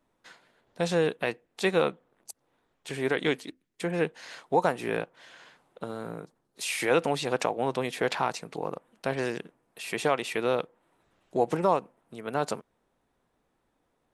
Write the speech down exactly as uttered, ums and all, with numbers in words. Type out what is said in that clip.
但是哎，这个就是有点又就是我感觉，嗯、学的东西和找工作的东西确实差挺多的。但是学校里学的，我不知道你们那儿怎么。